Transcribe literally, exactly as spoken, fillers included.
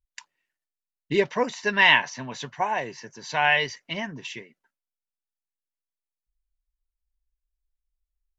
He approached the mass and was surprised at the size and the shape.